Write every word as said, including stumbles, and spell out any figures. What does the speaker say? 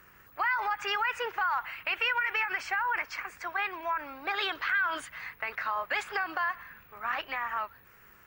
Well, what are you waiting for? If you want to be on the show and a chance to win one million pounds, then call this number right now.